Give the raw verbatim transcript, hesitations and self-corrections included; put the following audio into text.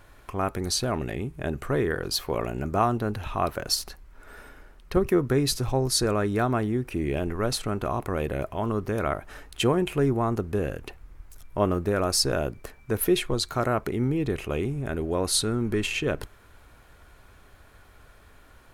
clapping ceremony, and prayers for an abundant harvest. Tokyo-based wholesaler Yamayuki and restaurant operator Onodera jointly won the bid. Onodera said the fish was cut up immediately and will soon be shipped